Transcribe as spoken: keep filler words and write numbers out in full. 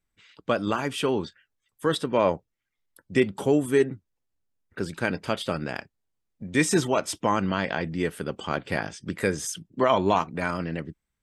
But live shows, first of all, did COVID, because you kind of touched on that, this is what spawned my idea for the podcast, because we're all locked down and everything.